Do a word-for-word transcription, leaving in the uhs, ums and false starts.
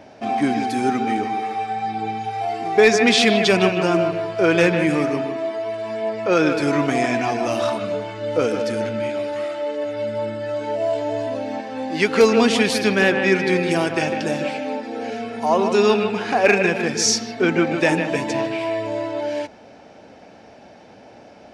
güldürmüyor. Bezmişim canımdan ölemiyorum. Öldürmeyen Allah'ım öldürmüyor. Yıkılmış üstüme bir dünya dertler. Aldığım her nefes ölümden beter.